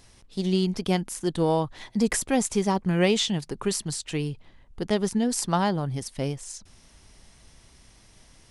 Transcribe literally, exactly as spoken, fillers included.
He leaned against the door and expressed his admiration of the Christmas tree, but there was no smile on his face.